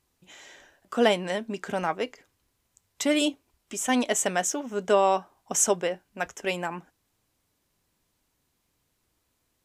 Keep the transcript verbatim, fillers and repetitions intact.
Kolejny mikronawyk, czyli pisanie es em esów do osoby, na której nam